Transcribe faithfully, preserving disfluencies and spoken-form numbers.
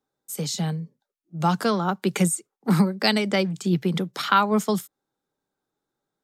session. Buckle up because we're going to dive deep into powerful